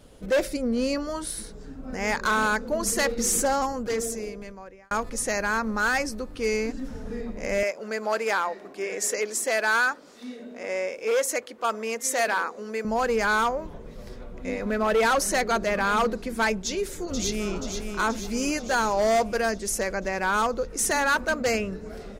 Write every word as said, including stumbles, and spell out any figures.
Definimos, né, a concepção desse memorial, que será mais do que é, um memorial, porque ele será, é, esse equipamento será um memorial, é, o Memorial Cego Aderaldo, que vai difundir a vida, a obra de Cego Aderaldo, e será também